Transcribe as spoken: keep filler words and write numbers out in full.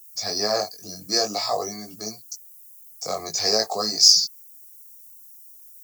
متهيأ البيئة اللي حوالين البنت تبقى متهيأ كويس.